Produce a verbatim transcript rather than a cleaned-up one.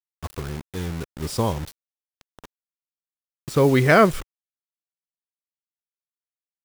offering in the Psalms. So we have